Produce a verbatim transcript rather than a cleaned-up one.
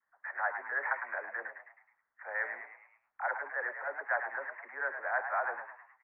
احنا قاعدين بنضحك من قلبنا، فاهمني؟ عارف انت الافيهات بتاعت الناس الكبيره تبقى قاعد في قعده